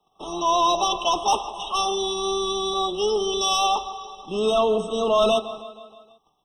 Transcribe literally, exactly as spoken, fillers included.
لك فتحا مبينا ليغفر لك